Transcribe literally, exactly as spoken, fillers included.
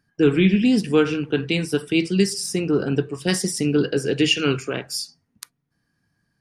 The re-released version contains the "Fatalist" single and the "Prophecy" single as additional tracks.